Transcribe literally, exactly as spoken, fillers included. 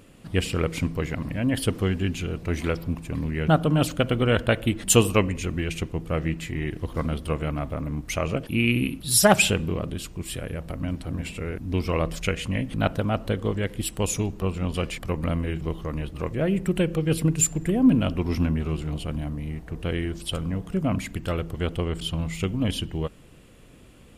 jeszcze lepszym poziomie. Ja nie chcę powiedzieć, że to źle funkcjonuje. Natomiast w kategoriach takich, co zrobić, żeby jeszcze poprawić ochronę zdrowia na danym obszarze. I zawsze była dyskusja, ja pamiętam jeszcze dużo lat wcześniej, na temat tego, w jaki sposób rozwiązać problemy w ochronie zdrowia. I tutaj powiedzmy dyskutujemy nad różnymi rozwiązaniami. Tutaj wcale nie ukrywam, szpitale powiatowe są w szczególnej sytuacji.